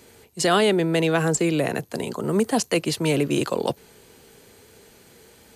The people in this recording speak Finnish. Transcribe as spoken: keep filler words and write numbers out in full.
Ja se aiemmin meni vähän silleen, että niin kuin, no mitäs tekisi mieli viikonloppu.